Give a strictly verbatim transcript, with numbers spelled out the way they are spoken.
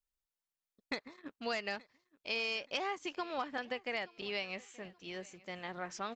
Bueno, eh, es así como bastante creativa en ese sentido, si tenés razón.